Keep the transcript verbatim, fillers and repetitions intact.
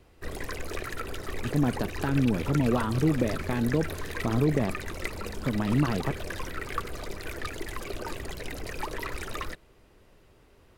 ก็มาจัดตั้งหน่วยเข้ามาวางรูปแบบการรบวางรูปแบบสมัยใหม่ครับ